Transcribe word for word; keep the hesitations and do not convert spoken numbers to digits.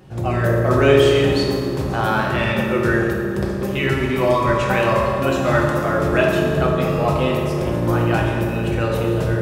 Our, our road shoes, uh, and over here we do all of our trail. Most of our, our reps from the company walk in and say, "My God, you have the most trail shoes I've ever